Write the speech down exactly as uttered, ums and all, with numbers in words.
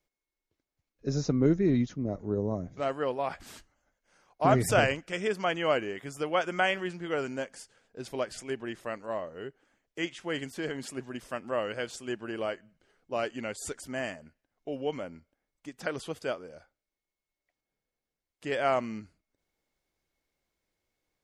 Is this a movie, or are you talking about real life? No, real life. I'm yeah. saying, okay, here's my new idea, because the way, the main reason people go to the Knicks is for like celebrity front row. Each week, instead of having celebrity front row, have celebrity like, like you know, six man or woman. Get Taylor Swift out there. Get um.